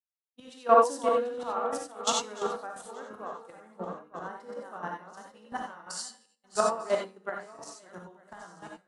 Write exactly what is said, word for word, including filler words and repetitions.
She also delivered powers which she rose by four o'clock every morning, lighted the fire, cleaned the house, and got ready the breakfast for the whole family.